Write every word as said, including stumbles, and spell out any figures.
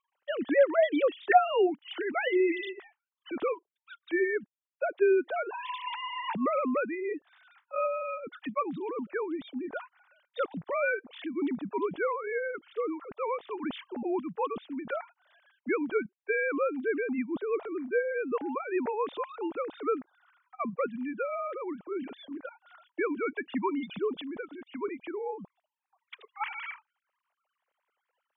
라디오 쇼 출발! 특집 따뜻한 말 한마디 아, 특집 방송을 함께하고 있습니다. 자, 구팔칠구님 뒷번호죠. 예, 부산으로 갔다 와서 우리 식구 모두 뻗었습니다. 명절 때만 되면 이곳에 가는데 너무 많이 먹어서 항상 쓰면 안 빠집니다 라고 보여줬습니다. 명절 때 기본 이 킬로그램입니다. 그래서 기본 이 킬로그램. 아,